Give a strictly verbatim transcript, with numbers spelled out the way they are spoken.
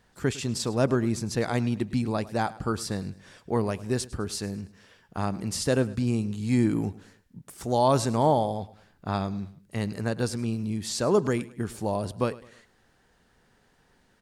Christian celebrities and say, I need to be like that person or like this person, um, instead of being you, flaws and all. Um, and, and that doesn't mean you celebrate your flaws, but